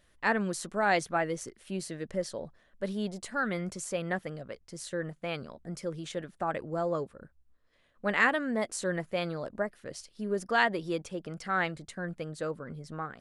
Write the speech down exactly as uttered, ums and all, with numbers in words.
Adam was surprised by this effusive epistle, but he determined to say nothing of it to Sir Nathaniel until he should have thought it well over. When Adam met Sir Nathaniel at breakfast, he was glad that he had taken time to turn things over in his mind.